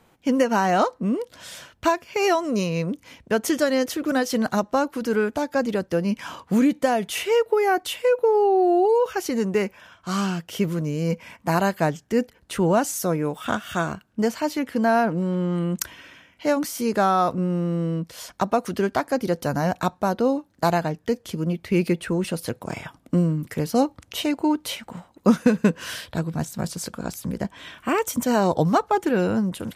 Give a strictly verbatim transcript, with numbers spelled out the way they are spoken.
힘내봐요. 응? 박혜영님, 며칠 전에 출근하시는 아빠 구두를 닦아드렸더니 우리 딸 최고야 최고 하시는데 아 기분이 날아갈 듯 좋았어요. 하하. 근데 사실 그날 음 혜영 씨가 음 아빠 구두를 닦아드렸잖아요. 아빠도 날아갈 듯 기분이 되게 좋으셨을 거예요. 음 그래서 최고 최고. 라고 말씀하셨을 것 같습니다. 아, 진짜 엄마 아빠들은 좀